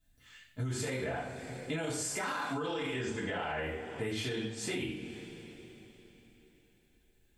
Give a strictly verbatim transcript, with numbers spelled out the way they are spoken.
who say that. You know, Scott really is the guy they should see.